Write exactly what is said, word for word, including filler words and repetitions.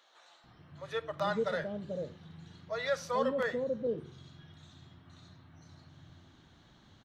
मुझे प्रदान करे और ये सौ रुपए